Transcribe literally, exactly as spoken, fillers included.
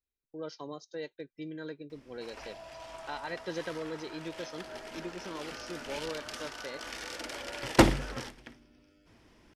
পুরো সমাজটাই একটা ক্রিমিনালে কিন্তু ভরে গেছে। আরেকটা যেটা বললো যে এডুকেশন, এডুকেশন অবশ্যই বড় একটা ফ্যাক্ট।